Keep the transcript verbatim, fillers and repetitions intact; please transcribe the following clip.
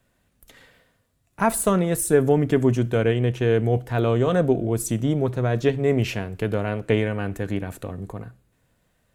افسانه سومی که وجود داره اینه که مبتلایان به او سی دی متوجه نمیشن که دارن غیر منطقی رفتار میکنن.